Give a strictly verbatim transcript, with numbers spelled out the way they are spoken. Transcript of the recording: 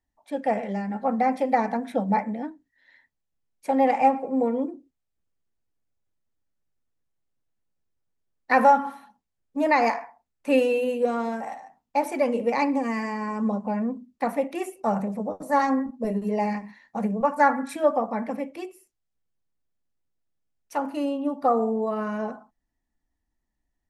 chưa kể là nó còn đang trên đà tăng trưởng mạnh nữa. Cho nên là em cũng muốn, à vâng, như này ạ, thì uh, em xin đề nghị với anh là mở quán cà phê Kids ở thành phố Bắc Giang, bởi vì là ở thành phố Bắc Giang cũng chưa có quán cà phê Kids, trong khi nhu cầu uh,